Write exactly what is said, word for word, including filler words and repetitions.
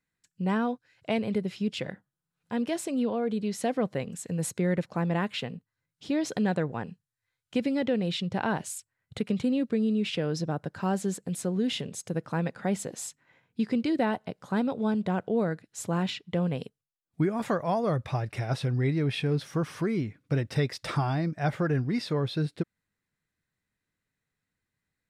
now and into the future. I'm guessing you already do several things in the spirit of climate action. Here's another one: giving a donation to us to continue bringing you shows about the causes and solutions to the climate crisis. You can do that at climate one dot org slash donate. We offer all our podcasts and radio shows for free, but it takes time, effort, and resources to